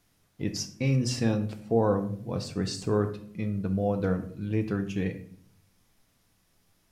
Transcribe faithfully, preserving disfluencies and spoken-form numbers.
Its ancient form was restored in the modern liturgy.